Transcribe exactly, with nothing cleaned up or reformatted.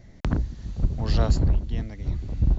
ужасный генри